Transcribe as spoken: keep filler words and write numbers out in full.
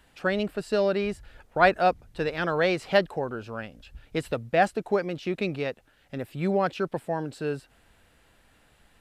training facilities, right up to the N R A's headquarters range. It's the best equipment you can get, and if you want your performances